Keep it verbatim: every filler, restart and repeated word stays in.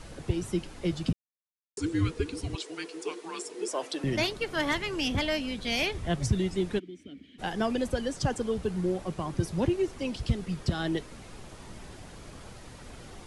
basic education. Thank you so much for making time for us this afternoon. Thank you for having me. Hello, U J. Absolutely incredible stuff. Uh, now, Minister, let's chat a little bit more about this. What do you think can be done